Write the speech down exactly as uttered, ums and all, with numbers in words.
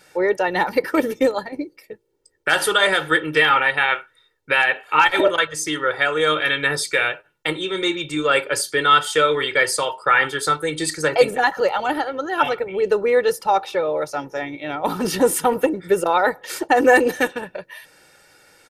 weird dynamic would be like. That's what I have written down. I have that I would like to see Rogelio and Agnieszka, and even maybe do like a spin-off show where you guys solve crimes or something, just because I think exactly. I want to have, have like a, the weirdest talk show or something, you know, just something bizarre, and then